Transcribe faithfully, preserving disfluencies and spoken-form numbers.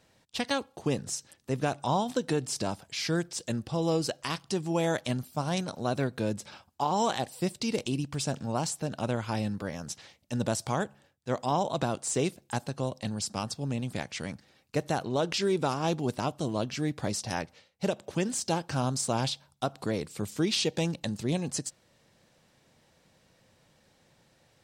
Check out Quince. They've got all the good stuff, shirts and polos, activewear, and fine leather goods, all at fifty to eighty percent less than other high-end brands. And the best part? They're all about safe, ethical, and responsible manufacturing. Get that luxury vibe without the luxury price tag. Hit up quince.com slash upgrade for free shipping and three sixty